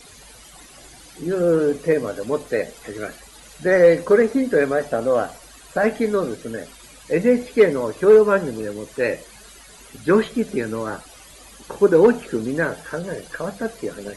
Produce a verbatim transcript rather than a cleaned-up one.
いうテーマでもって書きました。で、これヒントを得ましたのは、最近のですね、エヌエイチケー の教養番組でもって、常識っていうのは、ここで大きくみんな考えが変わったっていう話